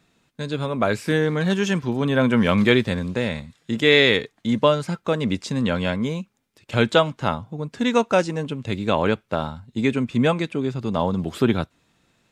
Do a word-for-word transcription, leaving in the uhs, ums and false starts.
이제 방금 말씀을 해주신 부분이랑 좀 연결이 되는데 이게 이번 사건이 미치는 영향이 결정타 혹은 트리거까지는 좀 되기가 어렵다. 이게 좀 비명계 쪽에서도 나오는 목소리 같.